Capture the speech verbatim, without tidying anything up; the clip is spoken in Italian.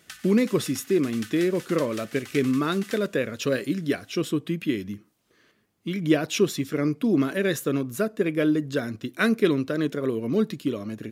Un ecosistema intero crolla perché manca la terra, cioè il ghiaccio sotto i piedi. Il ghiaccio si frantuma e restano zattere galleggianti, anche lontane tra loro, molti chilometri.